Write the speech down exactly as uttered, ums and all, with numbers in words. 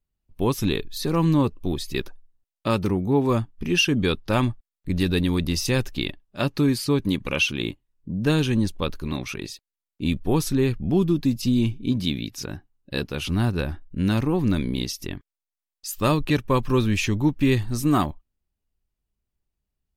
После все равно отпустит, а другого пришибет там, где до него десятки, а то и сотни прошли, даже не споткнувшись. И после будут идти и дивиться. Это ж надо на ровном месте. Сталкер по прозвищу Гуппи знал,